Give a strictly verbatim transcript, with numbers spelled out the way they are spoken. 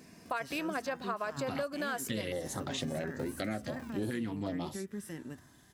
फाटी माझ्या भावाचे लग्न असले 参加してもらえるといいかなというふうに思います。